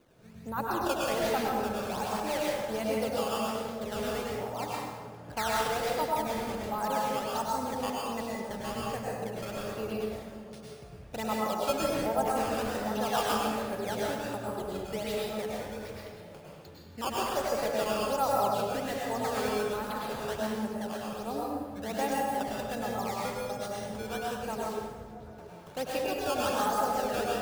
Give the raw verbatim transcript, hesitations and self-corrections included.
Nakon toga samoorganizacije jedne dodane države i kolač, kao sredstva pomoću stvari za sklapanje aktivne kontaminacije Sirije. Prema procjeni, ova država može lagano razvijati kako bi izbjegli. Nakon što se temperatura osobine ponovno izjednači sa srednjom temperaturom, dodajemo crpeno vlažu za razvijati kanal. To je hidroksona nasa